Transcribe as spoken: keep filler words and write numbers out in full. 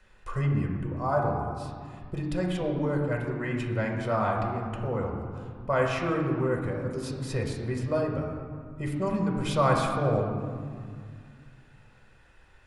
Premium to idlers, but it takes all work out of the region of anxiety and toil by assuring the worker of the success of his labour, if not in the precise form